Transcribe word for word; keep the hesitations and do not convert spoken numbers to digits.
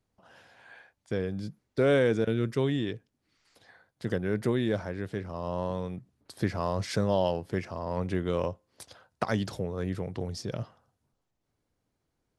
对对在就周易，就感觉周易还是非常非常深奥、非常这个大一统的一种东西啊。